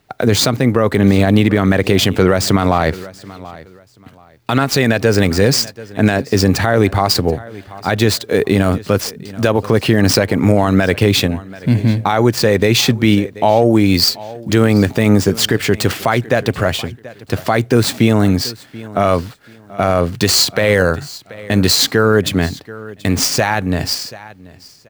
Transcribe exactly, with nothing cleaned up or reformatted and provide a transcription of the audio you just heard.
there's something broken in me. I need to be on medication for the rest of my life. I'm not saying that doesn't exist, and that is entirely possible. I just, uh, you know, let's double click here in a second more on medication. Mm-hmm. I would say they should be always doing the things that Scripture to fight that depression, to fight those feelings of of despair and discouragement and sadness